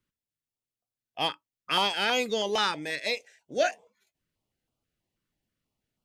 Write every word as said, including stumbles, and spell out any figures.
I I, I ain't gonna lie, man. Ain't what